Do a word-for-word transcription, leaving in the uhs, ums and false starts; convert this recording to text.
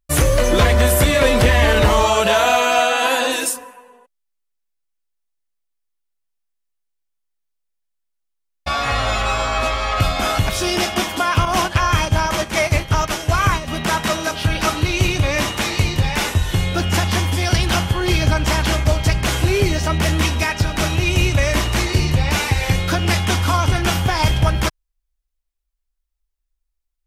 like the ceiling can't hold us. I've seen it with my own eyes. I would get it otherwise without the luxury of leaving. The touch and feeling of free is untangible technically. It's something you got to believe in. Connect the cause and the fact. One